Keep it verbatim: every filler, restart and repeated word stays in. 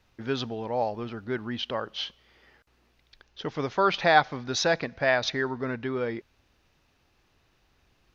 visible at all. Those are good restarts. So for the first half of the second pass here, we're going to do a